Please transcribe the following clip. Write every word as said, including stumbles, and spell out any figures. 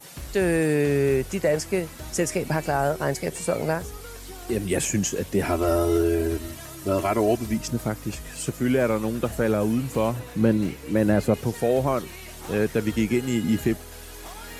øh, de danske selskaber har klaret regnskabssæsonen, Lars? Jamen, jeg synes, at det har været, øh, været ret overbevisende, faktisk. Selvfølgelig er der nogen, der falder udenfor, men, men altså på forhånd, øh, da vi gik ind i, i februar,